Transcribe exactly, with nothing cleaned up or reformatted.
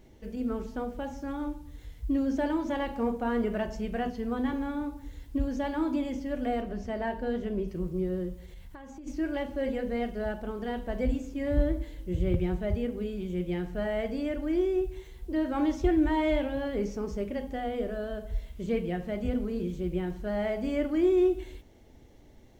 Dimanche sans façon, nous allons à la campagne, bras dessus, bras dessus mon amant. Nous allons dîner sur l'herbe, c'est là que je m'y trouve mieux. Assis sur les feuilles vertes, à prendre un repas délicieux. J'ai bien fait dire oui, j'ai bien fait dire oui, devant monsieur le maire et son secrétaire. J'ai bien fait dire oui, j'ai bien fait dire oui.